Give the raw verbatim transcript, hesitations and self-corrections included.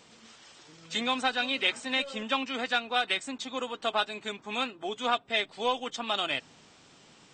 김 검사장이 넥슨의 김정주 회장과 넥슨 측으로부터 받은 금품은 모두 합해 구억 오천만 원에